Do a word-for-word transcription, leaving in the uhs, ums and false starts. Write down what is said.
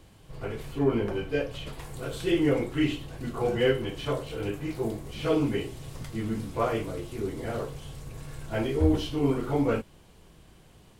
and it's thrown in the ditch. That same young priest who called me out in the church and the people shunned me, he wouldn't buy my healing herbs. And the old stone recumbent